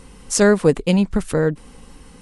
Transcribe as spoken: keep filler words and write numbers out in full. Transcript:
Serve with any preferred